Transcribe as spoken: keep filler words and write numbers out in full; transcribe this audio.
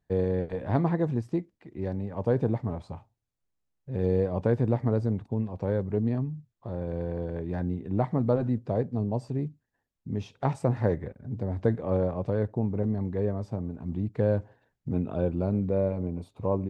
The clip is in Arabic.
آه، اهم حاجه في الستيك يعني قطعيه اللحمه نفسها. آه، قطعيه اللحمه لازم تكون قطعيه بريميوم. آه، يعني اللحمه البلدي بتاعتنا المصري مش احسن حاجه. انت محتاج آه، قطعيه تكون بريميوم، جايه مثلا من امريكا، من ايرلندا، من استراليا.